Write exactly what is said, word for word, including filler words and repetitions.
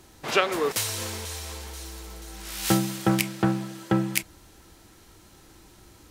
General.